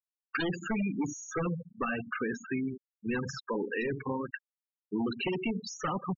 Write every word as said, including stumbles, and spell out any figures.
Tracy is served by Tracy Municipal Airport, located south of